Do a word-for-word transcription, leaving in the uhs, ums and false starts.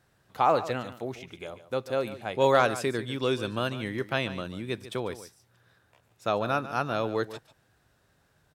College, they don't enforce you to go. They'll tell you, hey. Well, right, it's either you losing money or you're paying money. You get the choice. So when I, I know we're...